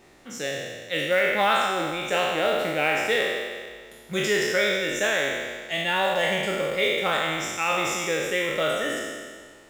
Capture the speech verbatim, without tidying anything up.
It very possibly beats out the other two guys too, which is crazy to say. And now that he took a pay cut and he's obviously going to stay with us this